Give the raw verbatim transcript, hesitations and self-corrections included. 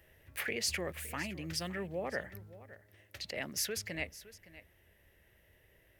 prehistoric findings underwater. Today on the Swiss Connect,